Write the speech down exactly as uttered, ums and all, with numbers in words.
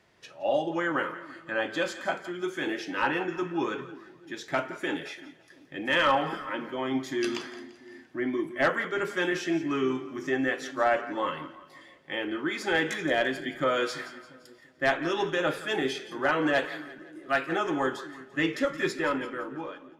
all the way around. And I just cut through the finish, not into the wood, just cut the finish. And now I'm going to remove every bit of finishing glue within that scribed line. And the reason I do that is because that little bit of finish around that, like in other words, they took this down to bare wood.